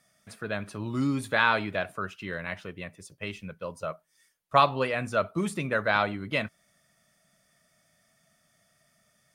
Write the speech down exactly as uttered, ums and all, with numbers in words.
for them to lose value that first year. And actually the anticipation that builds up probably ends up boosting their value again.